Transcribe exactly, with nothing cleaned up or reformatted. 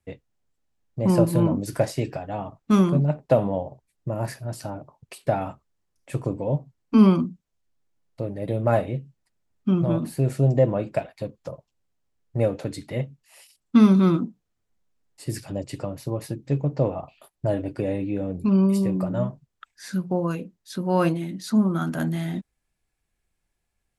て瞑想するのは難しいから、うん、少なくとも、まあ、朝起きた直後、うん、と寝る前の数分でもいいからちょっと目を閉じて、うんうん、静かな時間を過ごすっていうことはなるべくやるようにしてるかな。すごい、すごいね。そうなんだね。